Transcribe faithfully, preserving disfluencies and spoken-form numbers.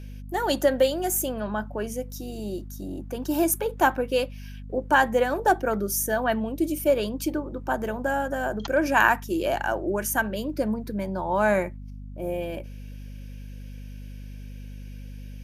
Não, e também, assim, uma coisa que, que tem que respeitar, porque o padrão da produção é muito diferente do, do padrão da, da- do Projac. É, a- o orçamento é muito menor. é,